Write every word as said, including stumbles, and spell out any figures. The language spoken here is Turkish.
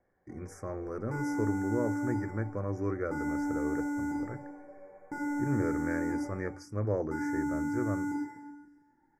insanların sorumluluğu altına girmek bana zor geldi mesela öğretmen olarak. Bilmiyorum yani, insan yapısına bağlı bir şey bence. Ben